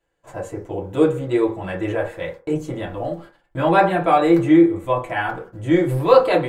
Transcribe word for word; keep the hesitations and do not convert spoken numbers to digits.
Ça, c'est pour d'autres vidéos qu'on a déjà fait et qui viendront. Mais on va bien parler du vocab, du vocabulaire.